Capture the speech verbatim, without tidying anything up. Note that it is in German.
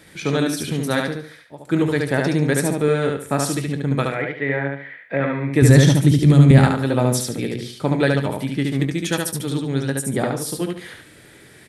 journalistischen Seite oft genug rechtfertigen. Weshalb befasst du dich mit einem Bereich, der ähm, gesellschaftlich immer mehr an Relevanz verliert? Ich komme gleich noch auf die Kirchenmitgliedschaftsuntersuchung des letzten Jahres zurück.